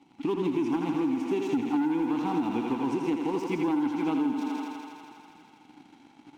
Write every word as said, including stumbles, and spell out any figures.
trudnych wyzwaniach logistycznych, ale nie uważamy, aby propozycja Polski była możliwa do utrzymania.